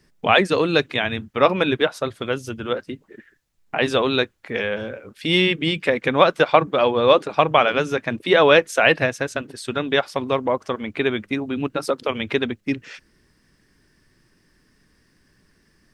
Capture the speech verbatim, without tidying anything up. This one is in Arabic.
وعايز اقول لك يعني برغم اللي بيحصل في غزة دلوقتي، عايز اقول لك آه، في بي ك- كان وقت حرب او وقت الحرب على غزه، كان في اوقات ساعتها اساسا في السودان بيحصل ضرب اكتر من كده بكتير، وبيموت ناس اكتر من كده بكتير.